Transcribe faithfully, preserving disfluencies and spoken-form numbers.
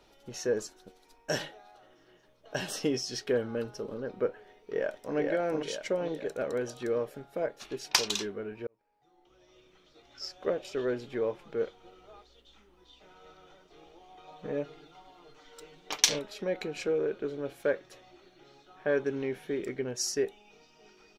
he says, as he's just going mental on it. But yeah, on a yeah, go and just yeah, try and yeah. get that residue off. In fact, this will probably do a better job. Scratch the residue off a bit. Yeah. Now just making sure that it doesn't affect how the new feet are going to sit